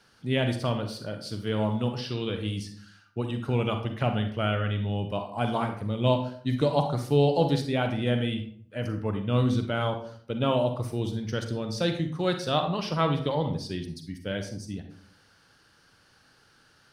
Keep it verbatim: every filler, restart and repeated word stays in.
He had his time at, at Seville. I'm not sure that he's what you call an up-and-coming player anymore, but I like him a lot. You've got Okafor, obviously Adeyemi, everybody knows about, but Noah Okafor's an interesting one. Sekou Koita, I'm not sure how he's got on this season, to be fair, since he